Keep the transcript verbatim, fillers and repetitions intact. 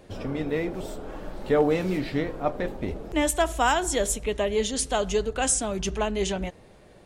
De Mineiros, que é o M G A P P. Nesta fase, as Secretarias de Estado de Educação e de Planejamento